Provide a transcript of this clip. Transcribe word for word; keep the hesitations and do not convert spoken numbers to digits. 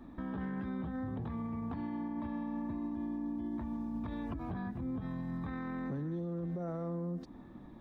When you're about